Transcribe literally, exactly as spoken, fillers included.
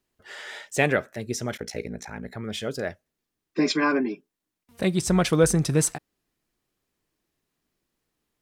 Sandro, thank you so much for taking the time to come on the show today. Thanks for having me. Thank you so much for listening to this